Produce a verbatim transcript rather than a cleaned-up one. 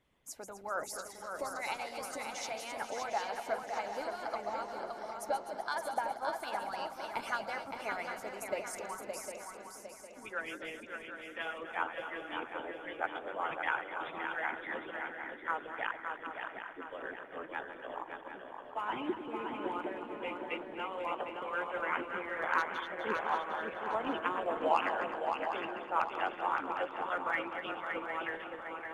For the worst. Former N A U student Cheyenne Orda from Kailua, Oahu, spoke with us about her family and how they're preparing for these big storms. We are in no doubt that you're not going to expect a lot of gas. How's the gas? How's the gas? People are going out the door. Buying food and water is a big thing. Not a lot of stores around here are actually running out of water. Water being stocked up on. Just our brain getting water.